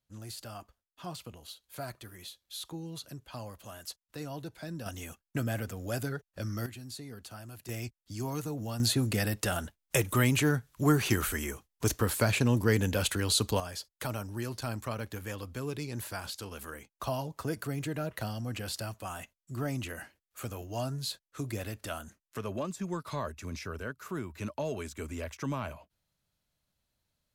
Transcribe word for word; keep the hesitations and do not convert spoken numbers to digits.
stop. Hospitals, factories, schools, and power plants, they all depend on you. No matter the weather, emergency, or time of day, you're the ones who get it done. At Grainger, we're here for you with professional-grade industrial supplies. Count on real-time product availability and fast delivery. Call, click Grainger dot com, or just stop by. Grainger, for the ones who get it done. For the ones who work hard to ensure their crew can always go the extra mile.